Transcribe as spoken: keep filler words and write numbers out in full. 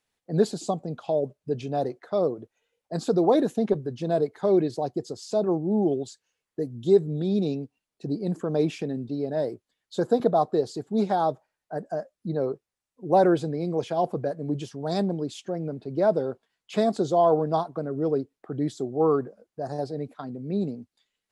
And this is something called the genetic code. And so the way to think of the genetic code is like it's a set of rules that give meaning to the information in D N A. So think about this. If we have, a, a, you know, letters in the English alphabet and we just randomly string them together, chances are we're not going to really produce a word that has any kind of meaning.